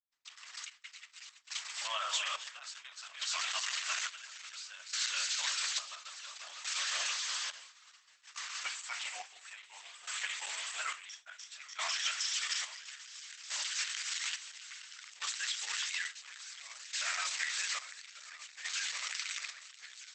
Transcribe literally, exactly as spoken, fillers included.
fucking awful people, awful people. I don't need that. Garbage, that's so garbage. What's this for here? Uh,